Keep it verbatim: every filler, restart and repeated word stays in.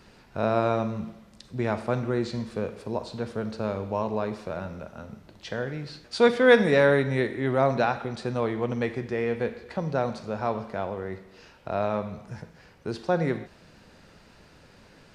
Um, we have fundraising for, for lots of different uh, wildlife and, and charities. So if you're in the area and you're, you're around Accrington, or you want to make a day of it, come down to the Haworth Gallery. Um, there's plenty of